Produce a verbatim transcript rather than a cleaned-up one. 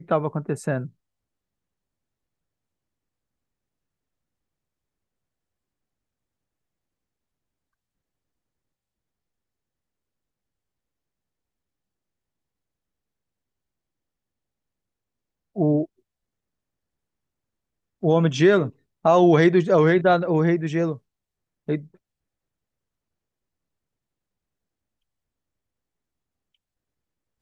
estava acontecendo? O, o Homem de Gelo? Ah, o rei do, o rei da, o rei do gelo. Rei-